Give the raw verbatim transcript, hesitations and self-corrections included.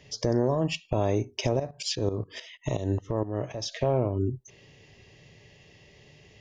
was then launched by Calypso and former Ascaron.